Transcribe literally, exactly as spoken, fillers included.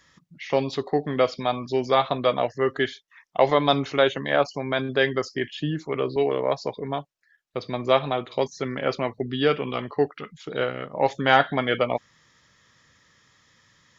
schon zu gucken, dass man so Sachen dann auch wirklich, auch wenn man vielleicht im ersten Moment denkt, das geht schief oder so oder was auch immer, dass man Sachen halt trotzdem erstmal probiert und dann guckt, äh, oft merkt man ja dann auch